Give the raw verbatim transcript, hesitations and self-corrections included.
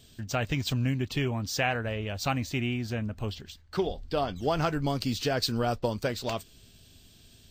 I think it's from noon to two on Saturday, uh, signing C Ds and the posters. Cool. Done. one hundred Monkeys, Jackson Rathbone. Thanks a lot.